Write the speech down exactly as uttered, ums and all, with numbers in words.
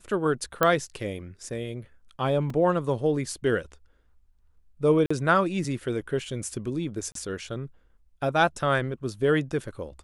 Afterwards Christ came, saying, I am born of the Holy Spirit. Though it is now easy for the Christians to believe this assertion, at that time it was very difficult.